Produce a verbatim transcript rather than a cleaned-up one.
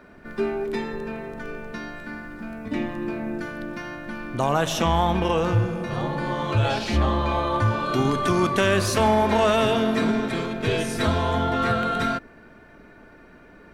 Dans la chambre, dans la chambre où tout est sombre, où tout est sombre.